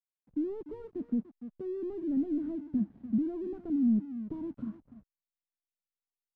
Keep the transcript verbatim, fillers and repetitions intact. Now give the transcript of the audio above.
入魂石という文字が目に入ったブログ仲間に誰か。